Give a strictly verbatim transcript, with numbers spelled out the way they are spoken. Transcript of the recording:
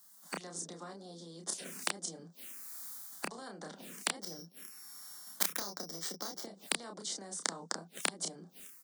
Для взбивания яиц один. Блендер один. Скалка для чапати или обычная скалка один.